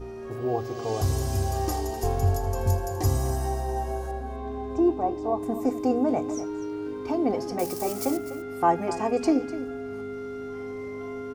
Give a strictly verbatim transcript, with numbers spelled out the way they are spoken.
with watercolour. Tea breaks are often fifteen minutes. ten minutes to make a painting, five minutes to have your tea.